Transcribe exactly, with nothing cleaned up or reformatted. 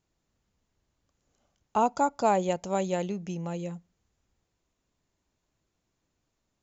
а какая твоя любимая